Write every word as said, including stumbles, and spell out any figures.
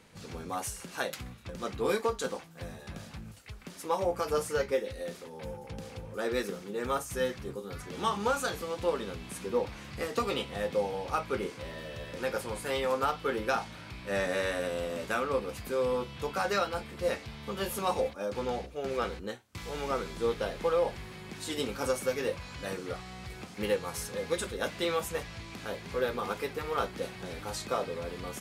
と思います。はい。まあ、どういうこっちゃと。えー、スマホをかざすだけで、えっと、ライブ映像が見れますぜっていうことなんですけど、まあ、まさにその通りなんですけど、えー、特に、えっと、アプリ、えー、なんかその専用のアプリが、えー、ダウンロード必要とかではなくて、本当にスマホ、えー、このホーム画面ね、ホーム画面の状態、これを シーディー にかざすだけでライブが見れます。えー、これちょっとやってみますね。はい。これ、まあ、開けてもらって、えー、歌詞カードがあります